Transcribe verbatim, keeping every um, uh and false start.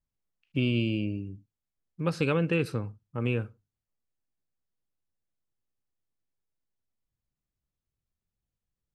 Y básicamente eso, amiga.